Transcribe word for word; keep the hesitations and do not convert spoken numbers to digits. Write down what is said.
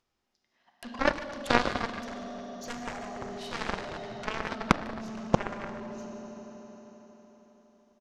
According to John Hampton, somehow